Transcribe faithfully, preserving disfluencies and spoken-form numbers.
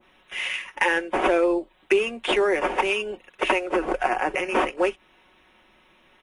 And so being curious, seeing things as, as anything, waking